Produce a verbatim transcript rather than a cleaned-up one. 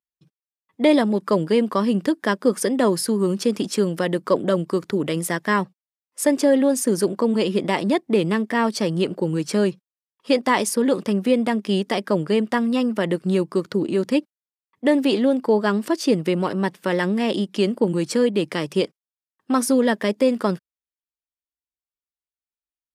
Đây là một cổng game có hình thức cá cược dẫn đầu xu hướng trên thị trường và được cộng đồng cược thủ đánh giá cao. Sân chơi luôn sử dụng công nghệ hiện đại nhất để nâng cao trải nghiệm của người chơi. Hiện tại số lượng thành viên đăng ký tại cổng game tăng nhanh và được nhiều cược thủ yêu thích. Đơn vị luôn cố gắng phát triển về mọi mặt và lắng nghe ý kiến của người chơi để cải thiện. Mặc dù là cái tên còn